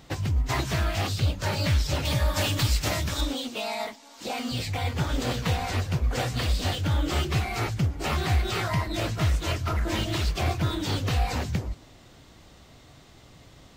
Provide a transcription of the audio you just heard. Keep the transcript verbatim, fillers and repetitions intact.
Ja Miszka Gumider, rozniesie Gumider, ładny, ładny, polski pokój Miszka Gumider.